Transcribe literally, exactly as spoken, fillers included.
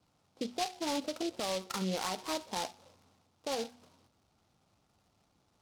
To set parental controls on your iPod Touch, first,